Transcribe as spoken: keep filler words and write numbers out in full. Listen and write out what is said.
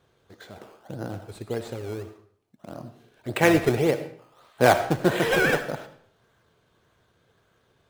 Yeah. It's a great ceremony. Yeah. And Kenny can hit. Yeah.